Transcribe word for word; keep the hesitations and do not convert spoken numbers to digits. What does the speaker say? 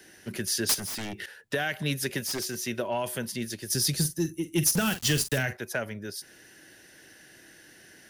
consistency. Dak needs a consistency. The offense needs a consistency because it's not just Dak that's having this